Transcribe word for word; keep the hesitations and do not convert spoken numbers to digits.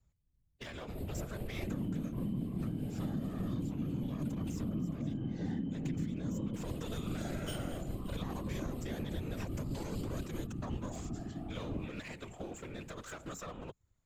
يعني لو مسافات بعيدة وكده فأظن إن هو أطرح بالنسبة لي، لكن في ناس بتفضل العربيات يعني، لأن حتى الطرق دلوقتي بقت أنظف. لو من ناحية الخوف إن أنت بتخاف مثلا من